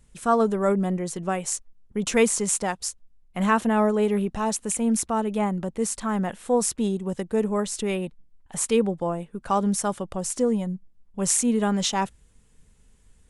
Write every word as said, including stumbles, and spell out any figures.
He followed the road mender's advice, retraced his steps, and half an hour later he passed the same spot again, but this time at full speed with a good horse to aid. A stable boy, who called himself a postilion, was seated on the shaft.